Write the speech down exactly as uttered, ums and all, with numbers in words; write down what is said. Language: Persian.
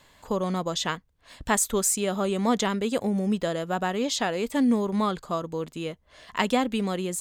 کرونا باشن. پس توصیه های ما جنبه عمومی داره و برای شرایط نرمال کاربردیه. اگر بیماری